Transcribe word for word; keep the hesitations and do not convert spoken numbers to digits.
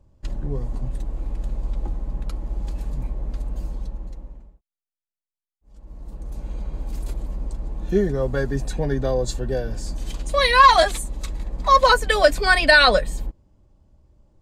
You're welcome. Here you go, baby. twenty dollars for gas. twenty dollars? What am I supposed to do with twenty dollars?